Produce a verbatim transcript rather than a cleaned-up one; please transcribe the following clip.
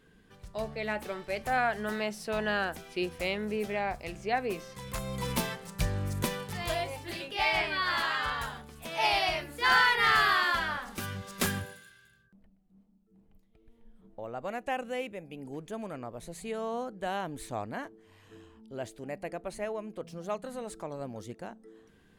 O que la trompeta només sona si fem vibrar els llavis. Ho expliquem a Em Sona! Hola, bona tarda i benvinguts a una nova sessió de Em Sona, l'estoneta que passeu amb tots nosaltres a l'Escola de Música.